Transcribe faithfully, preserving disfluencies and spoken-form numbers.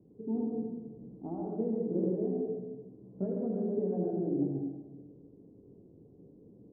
always பிரெட்டை fry பண்ணுறதுக்கு தேவையான என்ன